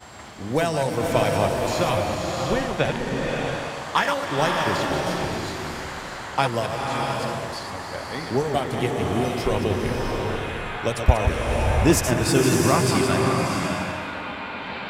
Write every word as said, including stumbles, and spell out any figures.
Well over five hundred. So, with that, I don't like this one. I love it. Okay. We're about to get in real trouble here. Let's party. This episode is brought to you by